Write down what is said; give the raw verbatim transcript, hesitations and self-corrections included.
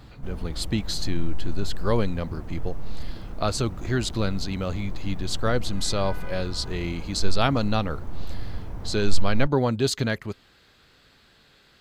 definitely speaks to, to this growing number of people. Uh, so here's Glenn's email. He he describes himself as a, he says, I'm a nunner. He says, my number one disconnect with